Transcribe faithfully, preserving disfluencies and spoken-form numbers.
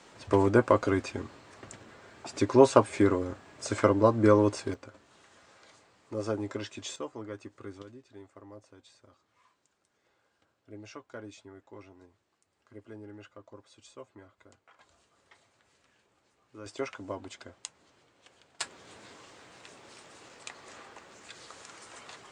с пэ вэ дэ покрытием. Стекло сапфировое, циферблат белого цвета. На задней крышке часов логотип производителя, информация о часах. Ремешок коричневый, кожаный. Крепление ремешка к корпусу часов мягкое. Застежка бабочка.